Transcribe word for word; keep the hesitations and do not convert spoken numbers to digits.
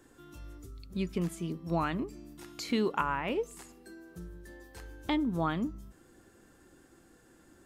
You can see one, two eyes, and one